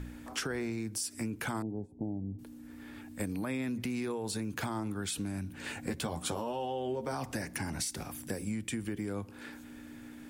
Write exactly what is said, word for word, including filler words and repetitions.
trades and congressmen and land deals and congressmen. It talks all about that kind of stuff, that YouTube video.